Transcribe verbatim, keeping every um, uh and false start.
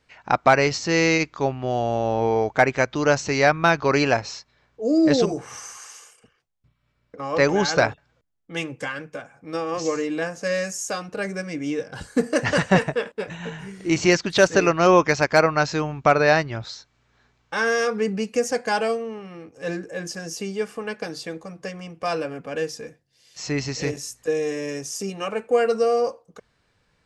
Aparece como caricatura, se llama Gorillaz. Es un... Uf. No, ¿Te claro. gusta? Me encanta. No, S- Gorillaz es soundtrack de mi vida. ¿Y si escuchaste lo Sí. nuevo que sacaron hace un par de años? Ah, vi, vi que sacaron el, el sencillo fue una canción con Tame Impala, me parece. Sí, sí, sí. Este, sí, no recuerdo.